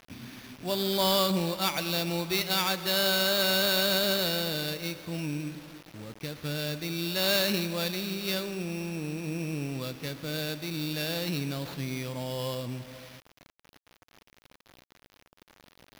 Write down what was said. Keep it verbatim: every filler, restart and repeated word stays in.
والله أعلم بأعدائكم وكفى بالله وليا وكفى بالله نصيرا